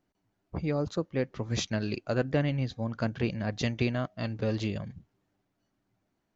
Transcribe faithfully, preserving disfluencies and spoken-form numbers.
He also played professionally other than in his own country in Argentina and Belgium.